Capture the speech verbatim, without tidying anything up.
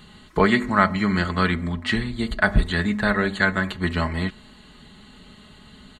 با یک مربی و مقداری بودجه یک اپ جدید طراحی کردن که به جامعه